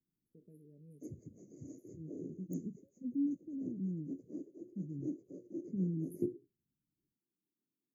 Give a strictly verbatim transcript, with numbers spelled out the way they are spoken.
人影が見えてる。うん、だから、初めからもう、多分、そうなんです。